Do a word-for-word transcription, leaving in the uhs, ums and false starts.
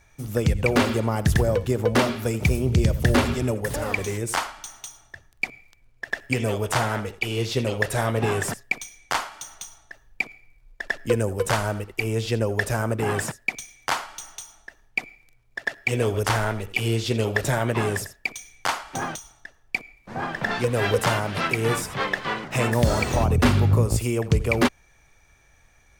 They adore, you might as well give them what they came here for. You know what time it is. You know what time it is, you know what time it is. You know what time it is, you know what time it is. You know what time it is, you know what time it is. You know what time it is. Hang on, party people, cause here we go.